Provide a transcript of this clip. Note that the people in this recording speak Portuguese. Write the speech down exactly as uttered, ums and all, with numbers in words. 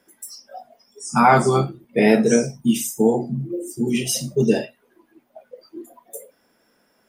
Água, pedra e fogo, fuja se puder.